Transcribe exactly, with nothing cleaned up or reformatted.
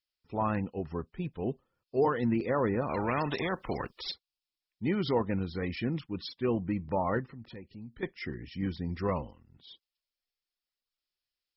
flying over people, or in the area around airports. News organizations would still be barred from taking pictures using drones.